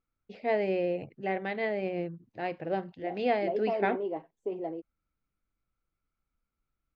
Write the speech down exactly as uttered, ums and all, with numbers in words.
hija de la hermana de, ay, perdón, la La, amiga de la tu hija de mi hija. amiga, sí, la amiga.